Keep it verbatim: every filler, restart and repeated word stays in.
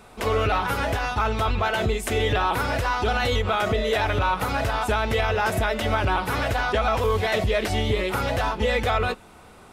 Kolola, Almambana Misila, Jona Iba Miliarla, Samia la Sanjimana, Jamaruga Viergie, Viegalon.